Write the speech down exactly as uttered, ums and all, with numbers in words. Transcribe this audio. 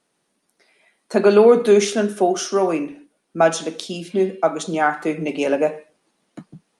Tá go leor dúshlann fós romhainn, maidir le cíbhnú agus neartú na Gaeilge.